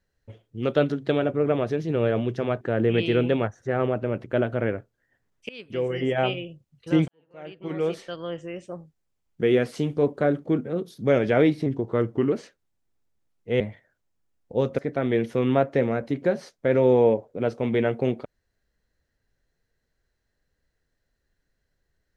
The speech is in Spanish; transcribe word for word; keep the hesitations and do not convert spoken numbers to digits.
No tanto el tema de la programación, sino era mucha matemática. Le metieron Sí, demasiada matemática a la carrera. sí, Yo pues es veía que los cinco algoritmos y cálculos, todo es eso. veía cinco cálculos, bueno, ya vi cinco cálculos. eh, Otras que también son matemáticas, pero las combinan con